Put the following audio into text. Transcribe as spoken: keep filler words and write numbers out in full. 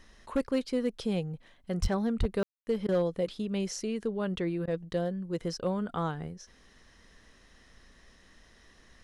quickly to the king, and tell him to go to the hill, that he may see the wonder you have done with his own eyes.